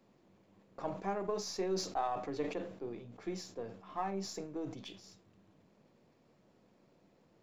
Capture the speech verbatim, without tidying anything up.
Comparable sales are projected to increase the high single digits.